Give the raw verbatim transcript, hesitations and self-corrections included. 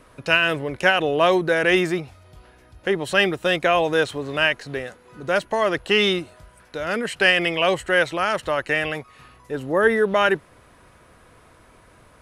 Times when cattle load that easy, people seem to think all of this was an accident. But that's part of the key to understanding low stress livestock handling is where your body